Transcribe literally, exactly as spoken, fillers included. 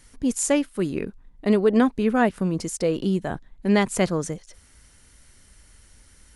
be safe for you, and it would not be right for me to stay either, and that settles it.